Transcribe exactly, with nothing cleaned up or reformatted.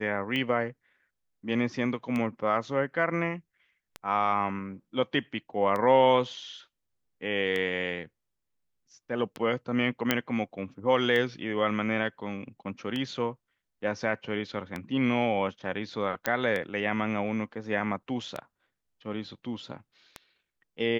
sea ribeye, viene siendo como el pedazo de carne, um, lo típico, arroz, eh, te lo puedes también comer como con frijoles y de igual manera con, con chorizo, ya sea chorizo argentino o chorizo de acá, le, le llaman a uno que se llama tusa, chorizo tusa. Eh,